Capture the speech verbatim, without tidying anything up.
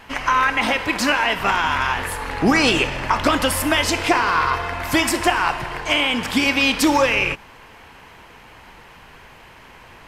Unhappy drivers, we are going to smash a car, fix it up and give it away.